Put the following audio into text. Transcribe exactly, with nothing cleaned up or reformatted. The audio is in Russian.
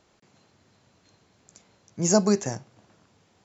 незабытое